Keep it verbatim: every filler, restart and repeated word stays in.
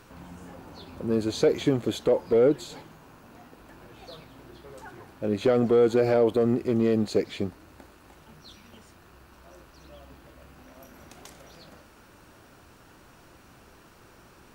And there's a section for stock birds, and his young birds are housed on in the end section.